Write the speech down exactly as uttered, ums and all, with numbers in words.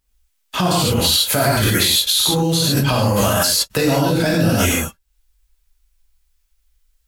Hospitals, factories, schools, and power plants, they all depend on you.